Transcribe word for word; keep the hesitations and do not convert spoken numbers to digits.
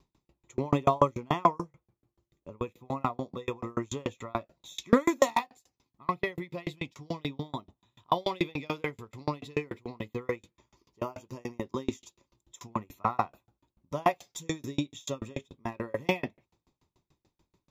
twenty dollars an hour, at which point I won't be able to resist, right? Screw that! I don't care if he pays me twenty-one. I won't even go there for twenty-two or twenty-three. You'll have to pay me at least twenty-five. Back to the subject matter at hand.